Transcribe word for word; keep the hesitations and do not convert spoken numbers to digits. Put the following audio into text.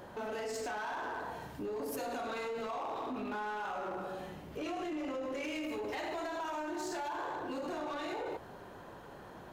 Para estar no seu tamanho normal. E o diminutivo é quando a palavra está no tamanho